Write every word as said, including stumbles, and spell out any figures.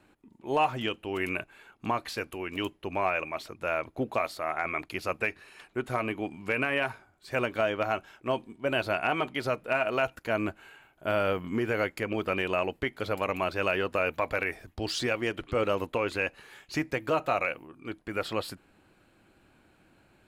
lahjotuin, maksetuin juttu maailmassa, tämä kuka saa M M-kisat. Nythän on niin kuin Venäjä, siellä kai vähän, no Venäjä saa M M-kisat, ä, lätkän, Öö, mitä kaikkea muita niillä on ollut. Pikkasen varmaan siellä jotain paperipussia viety pöydältä toiseen. Sitten Qatar, nyt pitäisi olla sitten